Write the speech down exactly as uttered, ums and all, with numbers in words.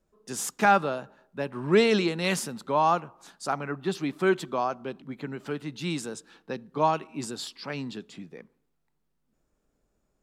discover that really, in essence, God, so I'm going to just refer to God, but we can refer to Jesus, that God is a stranger to them.